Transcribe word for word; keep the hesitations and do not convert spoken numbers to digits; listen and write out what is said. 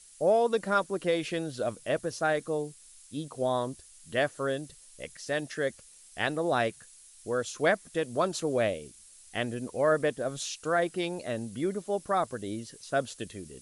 all the complications of epicycle, equant, deferent, eccentric, and the like were swept at once away, and an orbit of striking and beautiful properties substituted.